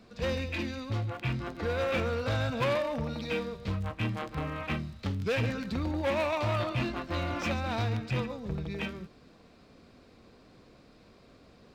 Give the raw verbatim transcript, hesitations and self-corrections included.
Take you, girl, and hold you. Then you'll do all the things I told you.